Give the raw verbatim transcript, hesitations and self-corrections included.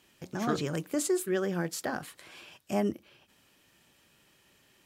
technology. Sure. Like, this is really hard stuff. And